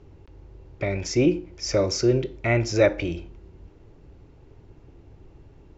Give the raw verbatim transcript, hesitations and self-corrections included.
Pansy Selsun and Zappy